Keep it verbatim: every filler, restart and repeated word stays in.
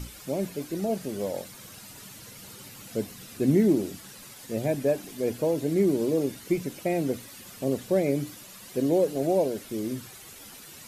Why take the muscles off? But the mule, they had that, what it calls a mule, a little piece of canvas on a frame that lower it in the water, see?